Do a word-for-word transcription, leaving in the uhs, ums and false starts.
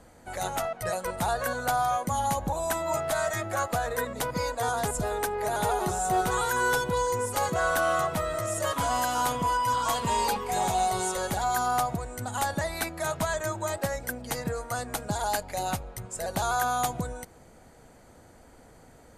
Dan Allah Abubakar ka bar ni ina son ka. Salamun salamun salamun alaika, salamun alaika gwargwadon girman naka, salamun